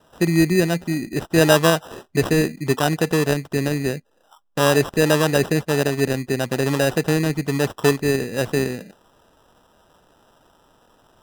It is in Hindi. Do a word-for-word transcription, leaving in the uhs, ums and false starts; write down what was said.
फिर ये भी है ना कि इसके अलावा जैसे दुकान का तो रेंट देना ही है और इसके अलावा लाइसेंस वगैरह भी रेंट देना पड़ेगा। मतलब ऐसे थोड़ी ना कि बिजनेस खोल के ऐसे